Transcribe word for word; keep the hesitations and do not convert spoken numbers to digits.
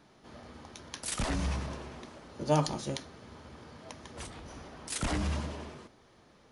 C'est ça en français.